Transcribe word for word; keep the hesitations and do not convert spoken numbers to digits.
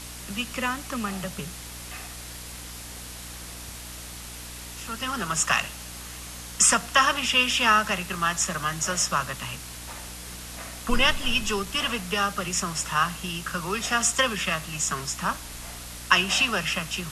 विक्रांत मंडपे. श्रोतेहो नमस्कार. सप्ताह विशेष या कार्यक्रमात सर्वांचं स्वागत आहे. पुण्यातली ज्योतिर्विद्या परिसंस्था ही खगोलशास्त्र विषयातली संस्था ऐंशी वर्षाची